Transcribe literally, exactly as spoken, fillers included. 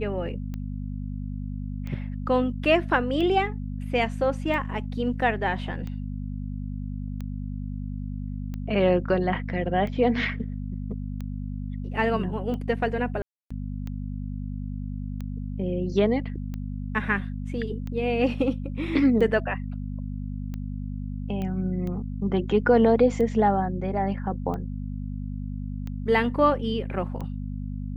Yo voy. ¿Con qué familia se asocia a Kim Kardashian? Eh, con las Kardashian. Algo, no. un, te falta una palabra. Eh, Jenner. Ajá, sí, yay. Te toca. Em, ¿de qué colores es la bandera de Japón? Blanco y rojo.